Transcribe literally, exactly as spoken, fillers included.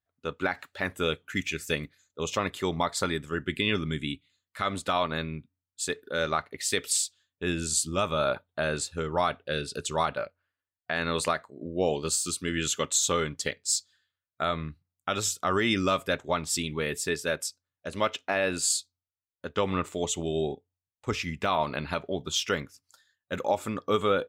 the Black Panther creature thing that was trying to kill Mike Sully at the very beginning of the movie, comes down and uh, like accepts his lover as her ride as its rider. And it was like, whoa, this this movie just got so intense. Um, I just I really love that one scene where it says that as much as a dominant force will push you down and have all the strength, it often over